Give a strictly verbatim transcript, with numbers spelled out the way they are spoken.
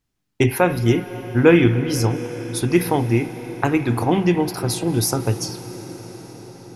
Et Favier, l'œil luisant, se défendait avec de grandes démonstrations de sympathie.